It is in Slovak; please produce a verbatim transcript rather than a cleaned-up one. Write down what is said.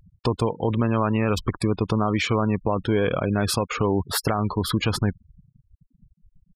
toto odmeňovanie, respektíve toto navyšovanie platu je aj najslabšou stránkou súčasnej